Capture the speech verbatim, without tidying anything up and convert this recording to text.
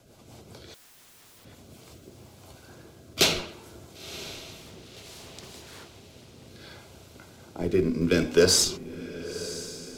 I didn't invent this.